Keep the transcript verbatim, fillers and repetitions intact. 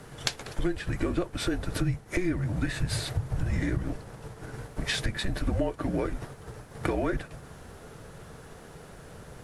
Eventually goes up the centre to the aerial. This is the aerial, which sticks into the microwave. Go ahead.